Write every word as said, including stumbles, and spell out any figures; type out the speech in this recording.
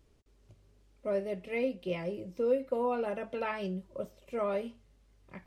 Roedd y dreigiau ddwy gôl ar y blaen wrth droi ac